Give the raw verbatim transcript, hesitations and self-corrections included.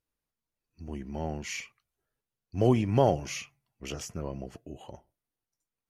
Mój mąż… Mój mąż! — wrzasnęła mu w ucho.